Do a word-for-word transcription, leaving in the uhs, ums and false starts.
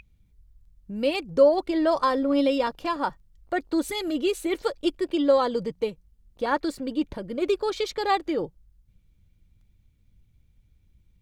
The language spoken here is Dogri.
में दो किलो आलुएं लेई आखेआ हा पर तुसें मिगी सिर्फ इक किलो आलू दित्ते! क्या तुस मिगी ठग्गने दी कोशश करा 'रदे ओ?